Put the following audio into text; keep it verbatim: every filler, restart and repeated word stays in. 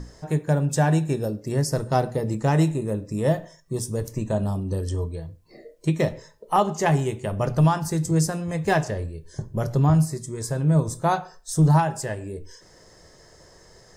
के कर्मचारी की गलती है, सरकार के अधिकारी की गलती है कि उस व्यक्ति का नाम दर्ज हो गया। ठीक है, अब चाहिए क्या? वर्तमान सिचुएशन में क्या चाहिए? वर्तमान सिचुएशन में उसका सुधार चाहिए।